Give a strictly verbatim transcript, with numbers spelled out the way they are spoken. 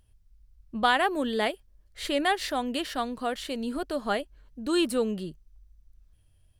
বারামুল্লায় সেনার সঙ্গে সংঘর্ষে নিহত হয় দুই জঙ্গি